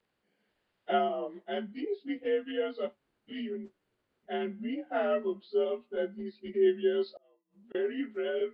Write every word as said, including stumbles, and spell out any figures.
Um, and these behaviors are very unique. And we have observed that these behaviors are very rare